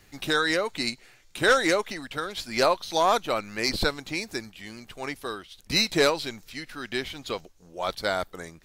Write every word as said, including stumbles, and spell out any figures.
Karaoke. Karaoke returns to the Elks Lodge on May seventeenth and June twenty-first. Details in future editions of What's Happening.